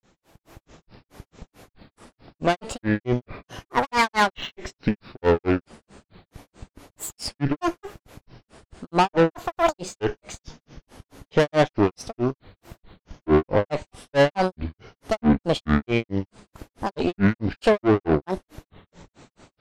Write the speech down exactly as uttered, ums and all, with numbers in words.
nineteen sixty-five. Sweden, Model forty-six. Cash register. Where I found the machine. I showed